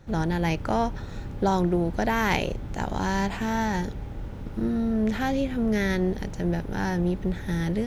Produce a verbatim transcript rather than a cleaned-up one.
ร้อนอะไรก็ลองดูก็ได้แต่ว่าถ้าถ้าที่ทำงานอาจจะแบบว่ามีปัญหาเรื่อง